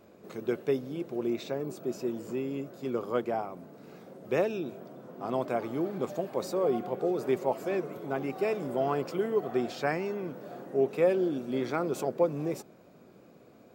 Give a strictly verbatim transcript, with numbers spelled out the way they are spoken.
que de payer pour les chaînes spécialisées qu'ils regardent. Bell, en Ontario, ne font pas ça. Ils proposent des forfaits dans lesquels ils vont inclure des chaînes auxquelles les gens ne sont pas nécessairement